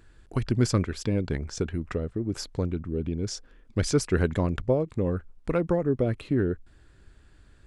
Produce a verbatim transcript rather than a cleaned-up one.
"Quite a misunderstanding," said Hoopdriver with splendid readiness. "My sister had gone to Bognor, but I brought her back here."